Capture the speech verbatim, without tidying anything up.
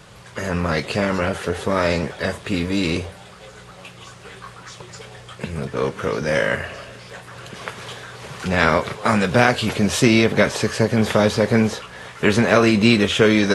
and my camera for flying F P V, and the GoPro there. Now on the back you can see I've got six seconds, five seconds. There's an L E D to show you the